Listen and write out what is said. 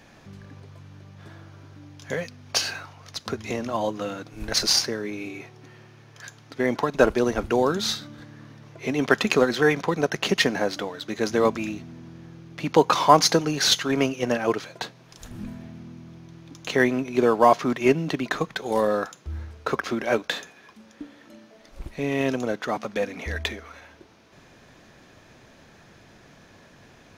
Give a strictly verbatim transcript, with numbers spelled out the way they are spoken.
Alright, let's put in all the necessary... It's very important that a building have doors, and in particular it's very important that the kitchen has doors, because there will be people constantly streaming in and out of it, carrying either raw food in to be cooked or cooked food out. And I'm going to drop a bed in here too.